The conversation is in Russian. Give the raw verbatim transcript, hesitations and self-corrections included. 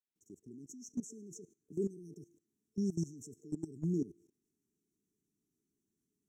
в климатическом Солнце, в Эмиратах, и видится в пример ноль.